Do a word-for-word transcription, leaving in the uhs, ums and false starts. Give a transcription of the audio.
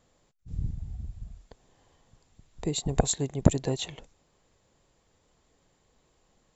песня последний предатель